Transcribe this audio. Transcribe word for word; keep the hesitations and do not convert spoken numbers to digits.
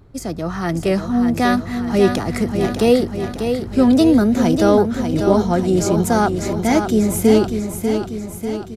其實有限嘅空間可以解決危機。用英文提到，如果可以選擇，第一件事。